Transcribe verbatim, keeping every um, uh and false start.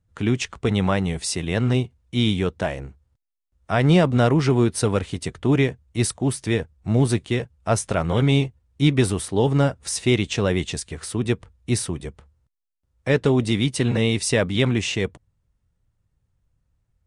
ключ к пониманию Вселенной и ее тайн. Они обнаруживаются в архитектуре, искусстве, музыке, астрономии и, безусловно, в сфере человеческих судеб и судеб. Это удивительное и всеобъемлющее